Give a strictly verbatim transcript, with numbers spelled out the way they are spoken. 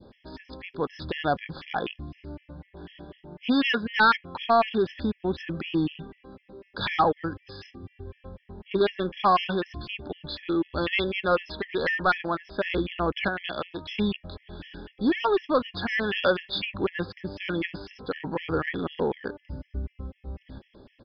people to stand up and fight. He does not call his people to be cowards. He doesn't call his people to, and then, you know, everybody wants to say, you know, turn the other cheek. You're only supposed to turn the other cheek when it's concerning your sister or brother in the Lord.